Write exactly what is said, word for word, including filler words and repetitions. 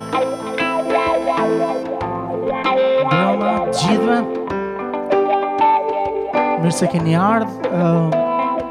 Broma gjithve. Mirë se keni ardhur.